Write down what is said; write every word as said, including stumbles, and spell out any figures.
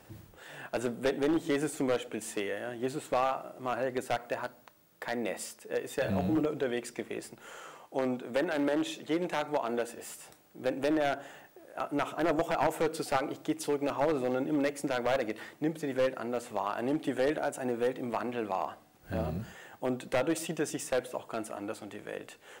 Also wenn, wenn ich Jesus zum Beispiel sehe, ja, Jesus war, man hat ja gesagt, er hat kein Nest. Er ist ja mhm. auch immer unterwegs gewesen. Und wenn ein Mensch jeden Tag woanders ist, wenn, wenn er nach einer Woche aufhört zu sagen, ich gehe zurück nach Hause, sondern im nächsten Tag weitergeht, nimmt er die Welt anders wahr. Er nimmt die Welt als eine Welt im Wandel wahr. Ja? Mhm. Und dadurch sieht er sich selbst auch ganz anders und die Welt.